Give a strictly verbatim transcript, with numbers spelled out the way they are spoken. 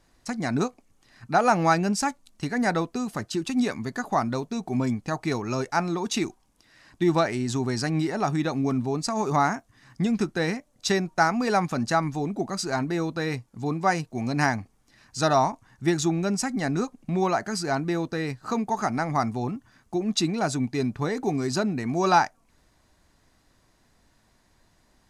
sách nhà nước. Đã là ngoài ngân sách thì các nhà đầu tư phải chịu trách nhiệm về các khoản đầu tư của mình theo kiểu lời ăn lỗ chịu. Tuy vậy, dù về danh nghĩa là huy động nguồn vốn xã hội hóa, nhưng thực tế trên tám mươi lăm phần trăm vốn của các dự án bê o tê vốn vay của ngân hàng. Do đó, việc dùng ngân sách nhà nước mua lại các dự án bê o tê không có khả năng hoàn vốn cũng chính là dùng tiền thuế của người dân để mua lại.